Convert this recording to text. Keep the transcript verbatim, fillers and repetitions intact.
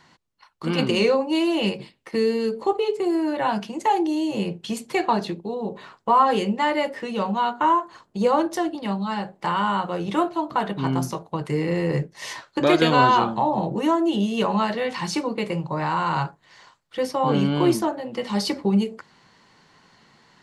그게 음, 내용이 그 코비드랑 굉장히 비슷해가지고, 와, 옛날에 그 영화가 예언적인 영화였다. 막 이런 평가를 음, 받았었거든. 그때 맞아, 내가, 맞아. 어, 우연히 이 영화를 다시 보게 된 거야. 그래서 잊고 음, 있었는데 다시 보니까